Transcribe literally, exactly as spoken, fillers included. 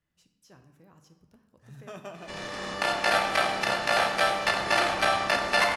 쉽지 않으세요? 아직보다? 어떠세요?